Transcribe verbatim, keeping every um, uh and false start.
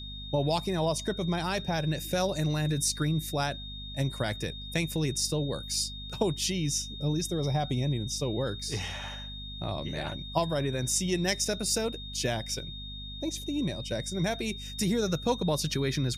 While walking, I lost grip of my iPad and it fell and landed screen flat and cracked it. Thankfully, it still works. Oh, geez. At least there was a happy ending. It still works. Oh, yeah. Man. Alrighty then. See you next episode, Jackson. Thanks for the email, Jackson. I'm happy to hear that the Pokeball situation has